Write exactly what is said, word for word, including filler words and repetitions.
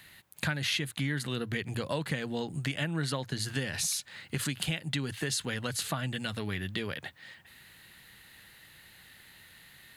kind of shift gears a little bit and go, okay, well, the end result is this. If we can't do it this way, let's find another way to do it.